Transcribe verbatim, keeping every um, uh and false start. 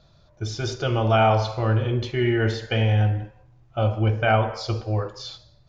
The system allows for an interior span of without supports.